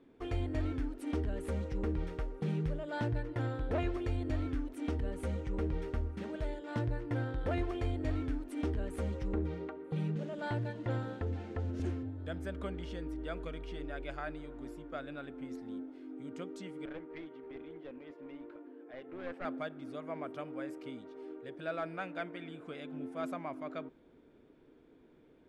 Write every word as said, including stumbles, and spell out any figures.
Terms and conditions, young correction, Yagahani, you go see Palena Lepaisley. You talk to you rampage, Berinja, Noisemaker. I do as a part dissolver Matambo S cage. Lepilala Nangambeliko, Egg Mufasa Mafaka.